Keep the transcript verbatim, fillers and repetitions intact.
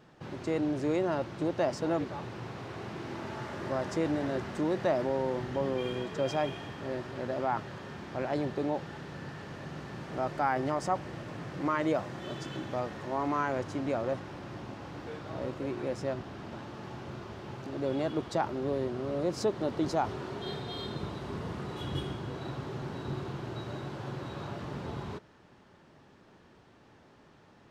Trên dưới là chúa tể sơn âm và trên là chúa tể bầu bầu trời xanh đây, đại bàng và là anh hùng tương ngộ và cài nho sóc mai điểu và hoa mai và chim điểu đây. Đấy, quý vị xem đường nét đục chạm rồi nó hết sức là tinh xảo.